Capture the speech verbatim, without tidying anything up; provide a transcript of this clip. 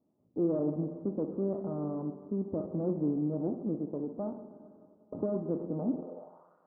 Et euh, je me suis fait tatouer un petit personnage de Nero, mais je ne savais pas quoi exactement.